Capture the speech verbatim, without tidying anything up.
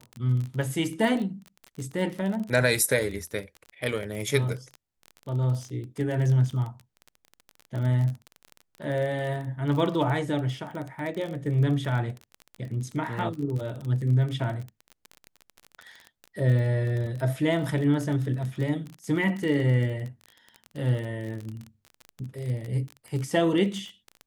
مم. بس يستاهل، يستاهل فعلا. لا لا، يستاهل يستاهل، حلو يعني هيشدك. خلاص، خلاص كده لازم اسمعه. تمام. آه انا برضو عايز ارشح لك حاجة ما تندمش عليها، يعني تسمعها مم. وما تندمش عليها. آه افلام، خلينا مثلا في الافلام. سمعت آه آه آه هيكساو ريدج؟